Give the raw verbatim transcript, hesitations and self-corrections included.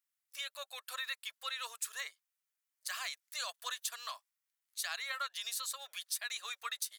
ଏମିତି ଏକ କୋଠରୀରେ କିପରି ରହୁଛୁ ରେ, ଯାହା ଏତେ ଅପରିଚ୍ଛନ୍ନ? ଚାରିଆଡ଼ ଜିନିଷ ସବୁ ବିଛାଡ଼ି ହୋଇ ପଡ଼ିଛି।